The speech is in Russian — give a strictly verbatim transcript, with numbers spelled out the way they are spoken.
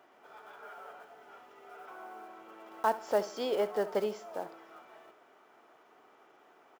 отсоси это триста